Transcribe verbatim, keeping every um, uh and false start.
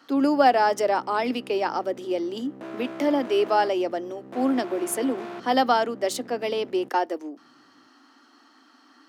ತುಳುವ ರಾಜರ ಆಳ್ವಿಕೆಯ ಅವಧಿಯಲ್ಲಿ ವಿಠ್ಠಲ ದೇವಾಲಯವನ್ನು ಪೂರ್ಣಗೊಳಿಸಲು ಹಲವಾರು ದಶಕಗಳೇ ಬೇಕಾದವು.